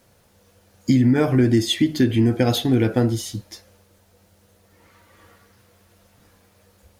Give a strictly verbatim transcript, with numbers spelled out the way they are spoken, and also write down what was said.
Il meurt le des suites d'une opération de l'appendicite.